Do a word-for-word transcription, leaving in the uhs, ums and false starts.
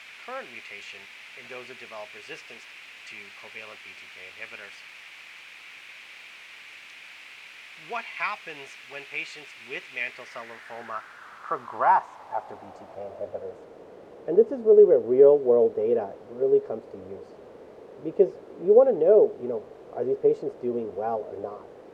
current mutation in those that develop resistance to covalent B T K inhibitors. What happens when patients with mantle cell lymphoma progress after B T K inhibitors? And this is really where real-world data really comes to use, because you want to know, you know, are these patients doing well or not?